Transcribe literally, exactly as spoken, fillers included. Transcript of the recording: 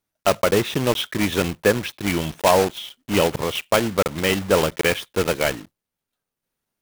Apareixen els crisantems triomfals i el raspall vermell de la cresta de gall.